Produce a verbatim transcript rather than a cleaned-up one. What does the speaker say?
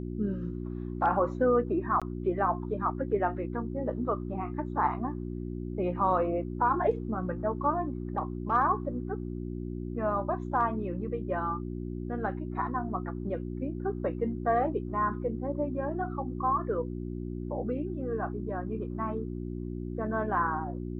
Ừ. Tại hồi xưa chị học, chị Lộc, chị học với chị làm việc trong cái lĩnh vực nhà hàng khách sạn á, thì hồi tám x mà mình đâu có đọc báo tin tức, uh, website nhiều như bây giờ, nên là cái khả năng mà cập nhật kiến thức về kinh tế Việt Nam, kinh tế thế giới nó không có được phổ biến như là bây giờ, như hiện nay. Cho nên là